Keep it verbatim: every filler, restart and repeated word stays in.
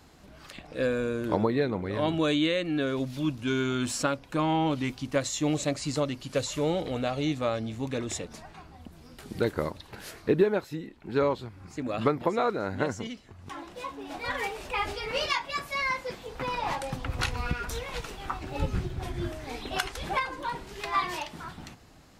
Euh, en moyenne, en moyenne. En moyenne, euh, au bout de cinq ans d'équitation, cinq six ans d'équitation, on arrive à un niveau galop sept. D'accord. Eh bien, merci, Georges. C'est moi. Bonne promenade. Merci. Parce que lui, il a personne à s'occuper. Et juste après, tu la mettre.